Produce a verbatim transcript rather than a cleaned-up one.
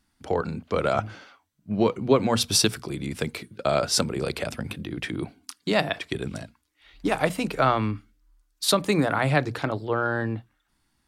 important. But uh, what what more specifically do you think uh, somebody like Catherine can do to yeah to get in that? Yeah, I think um, something that I had to kind of learn